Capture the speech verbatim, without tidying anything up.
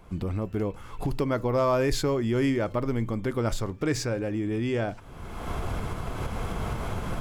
juntos, ¿no? Pero justo me acordaba de eso y hoy aparte me encontré con la sorpresa de la librería